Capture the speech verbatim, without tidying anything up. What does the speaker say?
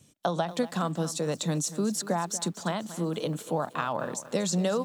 electric composter that turns food scraps to plant food in four hours. There's no